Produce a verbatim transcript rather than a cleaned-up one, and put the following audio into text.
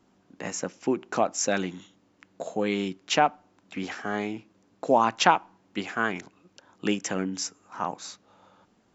there is a food court selling Kuay Chap behind Kway Chap behind Layton's house